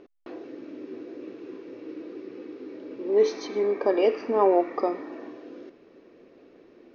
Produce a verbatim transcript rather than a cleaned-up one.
властелин колец на окко